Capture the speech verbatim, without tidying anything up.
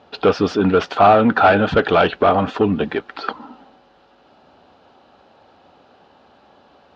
dass es in Westfalen keine vergleichbaren Funde gibt.